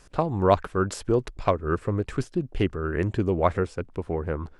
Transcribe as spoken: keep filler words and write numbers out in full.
Tom Rockford spilt powder from a twisted paper into the water set before him.